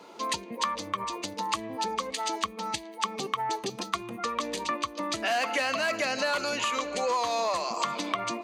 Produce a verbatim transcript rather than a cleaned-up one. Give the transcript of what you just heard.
ekene kenelu Chukwu